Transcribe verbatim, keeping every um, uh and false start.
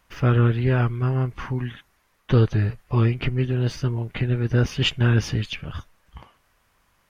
فراری عمم پول داده با اینکه میدونسته ممکنه به دستش نرسه هیچ وقت.